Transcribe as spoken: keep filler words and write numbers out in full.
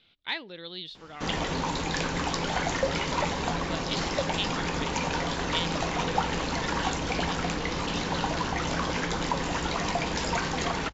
I literally just forgot.